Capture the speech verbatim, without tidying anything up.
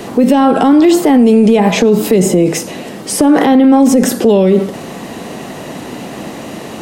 Without understanding the actual physics, some animals exploit